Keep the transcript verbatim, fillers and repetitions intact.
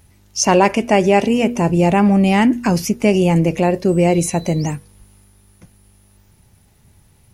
Salaketa jarri eta biharamunean auzitegian deklaratu behar izaten da.